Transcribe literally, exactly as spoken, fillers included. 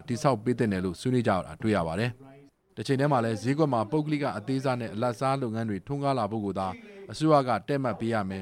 တိဆောက်ပေးတဲ့နယ်လို့ဆွေးနွေးကြတာတွေ့ရပါတယ်။တစ်ချိန်တည်းမှာလည်းဈေးကွက်မှာပုဂ္ဂလိကအသေးစားနဲ့အလတ်စားလုပ်ငန်းတွေထွန်းကားလာဖို့ကိုသာအစိုးရကတဲ့မှတ်ပေးရမယ်